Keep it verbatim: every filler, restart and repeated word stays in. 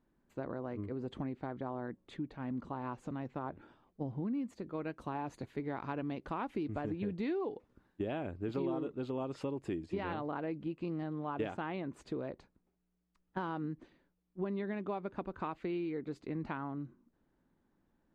that were like, mm. it was a twenty-five dollars two-time class. And I thought, well, who needs to go to class to figure out how to make coffee? But you do. Yeah, there's you, a lot of there's a lot of subtleties. You yeah, know? a lot of geeking and a lot yeah. of science to it. Um, when you're going to go have a cup of coffee, you're just in town.